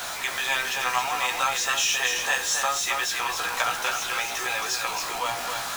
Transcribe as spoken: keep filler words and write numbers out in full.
che bisogna ricevere una moneta, se esce testa si pescano tre carte, altrimenti ve ne pescano due.